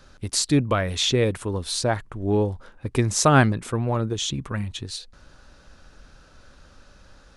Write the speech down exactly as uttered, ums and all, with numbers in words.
It stood by a shed full of sacked wool, a consignment from one of the sheep ranches.